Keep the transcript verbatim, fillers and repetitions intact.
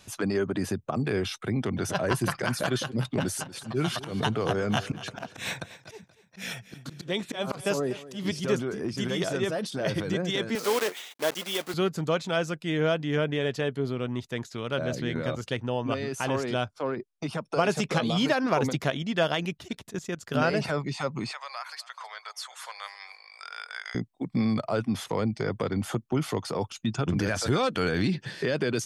ist, wenn ihr über diese Bande springt und das Eis ist ganz frisch gemacht und es knirscht dann unter euren Schlittschuhen. Du denkst dir einfach, dass die, die, die, das, die, die, die, die, die Episode, na, die die Episode zum deutschen Eishockey hören, die hören die N H L-Episode nicht, denkst du, oder? Ja, Deswegen genau. kannst du es gleich nochmal machen. Nee, sorry, Alles klar. Sorry. Ich hab da, War das ich die K I dann? War das die K I, die da reingekickt ist jetzt gerade? Nee, ich habe ich hab, ich hab eine Nachricht bekommen dazu von einem äh, guten alten Freund, der bei den Fürth Bullfrogs auch gespielt hat. Und, und der, der das hört, oder wie? Ja, der das